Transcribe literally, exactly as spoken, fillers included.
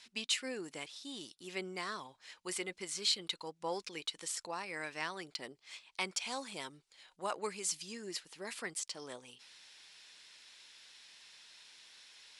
be true that he, even now, was in a position to go boldly to the Squire of Allington and tell him what were his views with reference to Lily.